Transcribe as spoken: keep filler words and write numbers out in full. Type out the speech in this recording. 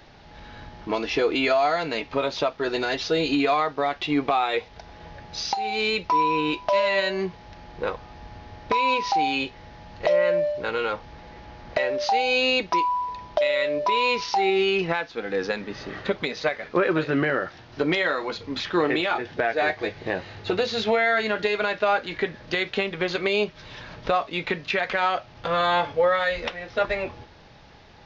I'm on the show E R, and they put us up really nicely. E R brought to you by C B N, no, B C N, no, no, no, N C B, N B C, that's what it is, N B C. Took me a second. Well, it was the mirror. The mirror was screwing it, me up. Exactly. Yeah. So this is where, you know, Dave and I thought you could, Dave came to visit me, thought you could check out uh, where I, I mean, it's nothing